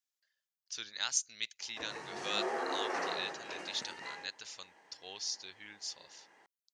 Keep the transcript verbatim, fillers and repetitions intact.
Zu den ersten Mitgliedern gehörten auch die Eltern der Dichterin Annette von Droste-Hülshoff.